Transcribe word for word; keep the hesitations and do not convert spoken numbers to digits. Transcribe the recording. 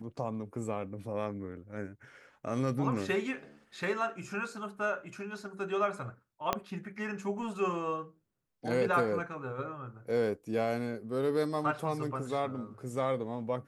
utandım, kızardım falan böyle. Hani, anladın Oğlum mı? şey gibi şey lan üçüncü sınıfta üçüncü sınıfta diyorlar sana. Abi kirpiklerin çok uzun. O bile Evet, aklına evet. kalıyor, öyle mi? Evet, yani böyle bir hemen Saçma utandım, sapan işler kızardım abi. kızardım ama bak